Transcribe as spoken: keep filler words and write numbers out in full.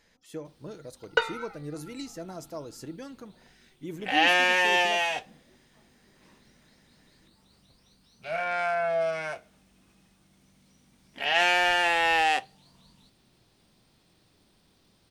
Все, мы расходимся. И вот они развелись, она осталась с ребенком и влюбилась.